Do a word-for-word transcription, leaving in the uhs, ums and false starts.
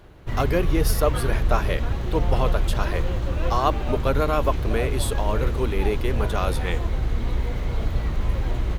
اگر یہ سبز رہتا ہے تو بہت اچھا ہے، آپ مقررہ وقت میں اس آرڈر کو لینے کے مجاز ہیں۔